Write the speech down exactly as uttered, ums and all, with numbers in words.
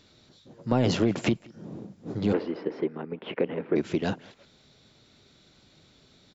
Mine is red feet. Yours is the same. I mean, chicken have red feet, huh?